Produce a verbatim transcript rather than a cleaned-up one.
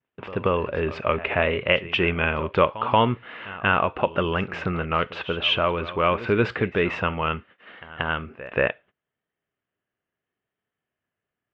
is okay at gmail dot com. Uh, I'll pop the links in the notes for the show as well. So this could be someone um, that